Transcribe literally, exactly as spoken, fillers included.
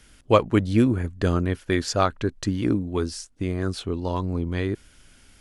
What would you have done if they socked it to you, was the answer Longley made.